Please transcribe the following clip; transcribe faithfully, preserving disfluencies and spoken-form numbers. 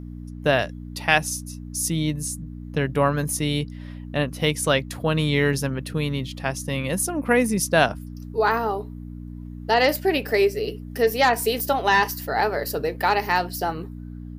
that test seeds, their dormancy, and it takes like twenty years in between each testing. It's some crazy stuff. Wow. That is pretty crazy. Because, yeah, seeds don't last forever, so they've got to have some